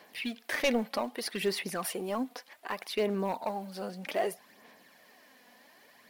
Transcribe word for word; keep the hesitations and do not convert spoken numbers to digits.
depuis très longtemps puisque je suis enseignante, actuellement dans une classe